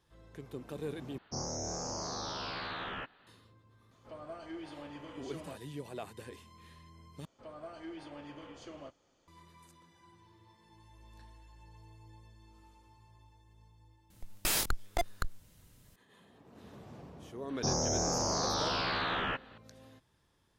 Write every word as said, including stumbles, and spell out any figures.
كنت مقرر إني وقلت علي وعلى أعدائي. شو عملت؟ جبت